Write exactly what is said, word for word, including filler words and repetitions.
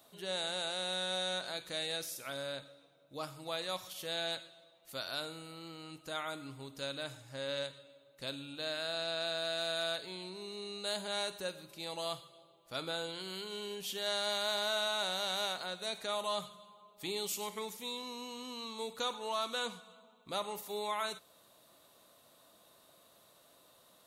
جاءك يسعى وهو يخشى فأنت عنه تلهى كلا إنها تذكرة فمن شاء ذكره في صحف مكرمة مرفوعة